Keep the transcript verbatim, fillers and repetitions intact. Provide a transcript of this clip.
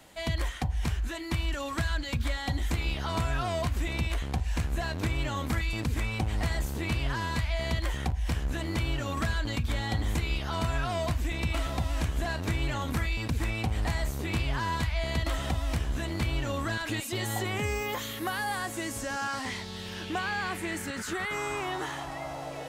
The needle round again. C R O P, that beat on repeat. S P I N, the needle round again. C R O P, that beat on repeat. S P I N, the needle round again. Cause you see, my life is a, my life is a dream.